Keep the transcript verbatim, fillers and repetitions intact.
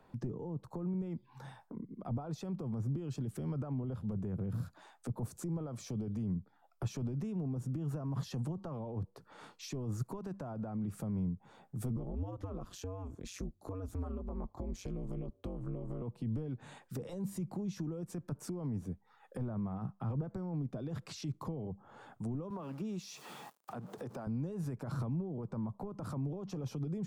דעות, כל מיני, הבעל שם טוב מסביר שלפעמים אדם הולך בדרך וקופצים עליו שודדים, השודדים הוא מסביר זה המחשבות הרעות שעוזקות את האדם לפעמים וגורמות לו לחשוב שהוא כל הזמן לא במקום שלו ולא טוב לו ולא קיבל ואין סיכוי שהוא לא יצא פצוע מזה, אלא מה? הרבה פעמים הוא מתהלך כשיקור והוא לא מרגיש את הנזק החמור, את המכות החמורות של השודדים